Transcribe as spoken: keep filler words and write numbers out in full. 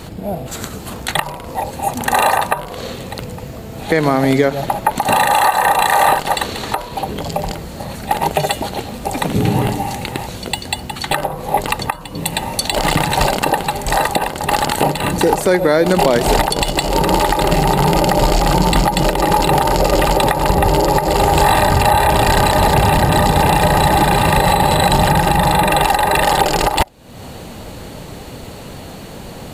Okay, Mommy, go. So it's like riding a bicycle.